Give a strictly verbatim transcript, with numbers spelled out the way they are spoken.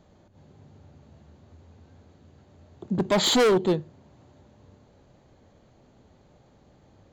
Да пошел ты!